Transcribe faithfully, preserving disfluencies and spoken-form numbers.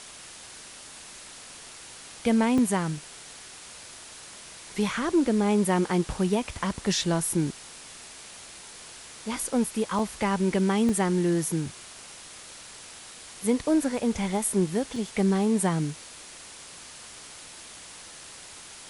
Gemeinsam. Wir haben gemeinsam ein Projekt abgeschlossen. Lass uns die Aufgaben gemeinsam lösen. Sind unsere Interessen wirklich gemeinsam?